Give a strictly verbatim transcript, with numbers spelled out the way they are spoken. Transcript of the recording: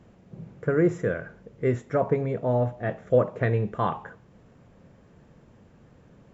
Theresia is dropping me off at Fort Canning Park